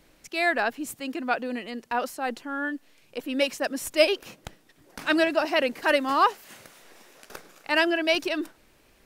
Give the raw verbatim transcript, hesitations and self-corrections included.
scared of. He's thinking about doing an outside turn. If he makes that mistake, I'm going to go ahead and cut him off. And I'm going to make him